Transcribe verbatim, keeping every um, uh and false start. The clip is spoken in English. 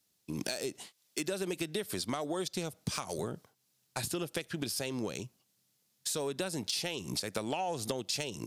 It, it doesn't make a difference. My words still have power. I still affect people the same way. So it doesn't change. Like the laws don't change.